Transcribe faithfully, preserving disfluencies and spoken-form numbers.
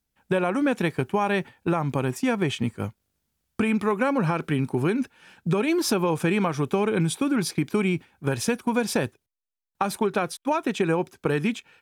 de la lumea trecătoare la împărăția veșnică. Prin programul Har prin Cuvânt, dorim să vă oferim ajutor în studiul Scripturii verset cu verset. Ascultați toate cele opt predici